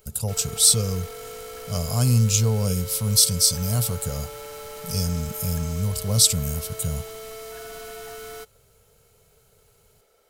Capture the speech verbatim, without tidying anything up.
the culture. So uh, I enjoy, for instance, in Africa, in, in northwestern Africa,